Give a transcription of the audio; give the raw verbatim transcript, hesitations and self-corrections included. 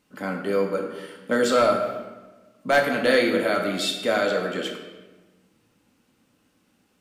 kind of deal. But there's a, back in the day, you would have these guys that were just